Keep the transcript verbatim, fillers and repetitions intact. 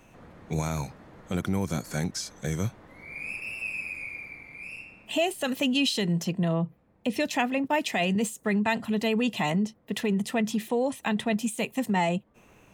Wow. I'll ignore that, thanks, Ava. Here's something you shouldn't ignore. If you're travelling by train this spring bank holiday weekend, between the twenty-fourth and twenty-sixth of May,